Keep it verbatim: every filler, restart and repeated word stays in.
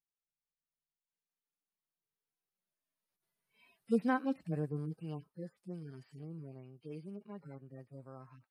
Does not much better than looking at first thing in a Sunday morning, gazing at my garden beds over a hot